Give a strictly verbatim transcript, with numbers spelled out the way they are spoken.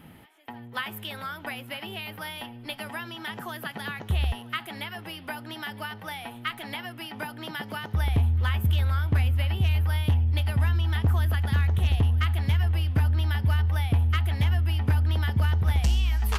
Light skin, long braids, baby hair's laid. Nigga run me my coins like the arcade. I can never be broke, need my guap lay. I can never be broke, need my guap lay. Light skin, long braids, baby hair's laid. Nigga run me my coins like the arcade. I can never be broke, need my guap lay. I can never be broke, need my guap lay. Damn,